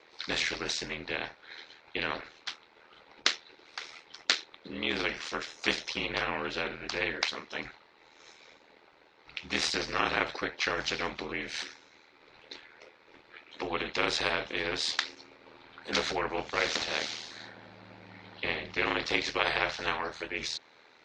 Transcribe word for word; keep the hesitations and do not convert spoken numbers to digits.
unless you're listening to, you know, music for fifteen hours out of the day or something. This does not have quick charge, I don't believe. But what it does have is an affordable price tag. And it only takes about half an hour for these